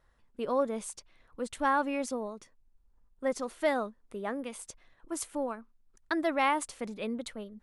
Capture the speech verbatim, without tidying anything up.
The oldest was twelve years old. Little Phil, the youngest, was four, and the rest fitted in between.